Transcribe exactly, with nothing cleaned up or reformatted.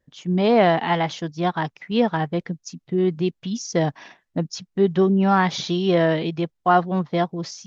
Tu mets euh, à la chaudière à cuire avec un petit peu d'épices, euh, un petit peu d'oignons hachés euh, et des poivrons verts aussi.